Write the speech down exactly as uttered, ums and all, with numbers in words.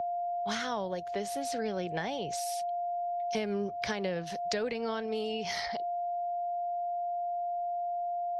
wow, like this is really nice. Him kind of doting on me,